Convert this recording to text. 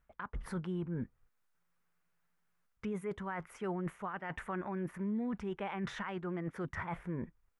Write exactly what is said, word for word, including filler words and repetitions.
abzugeben. Die Situation fordert von uns, mutige Entscheidungen zu treffen.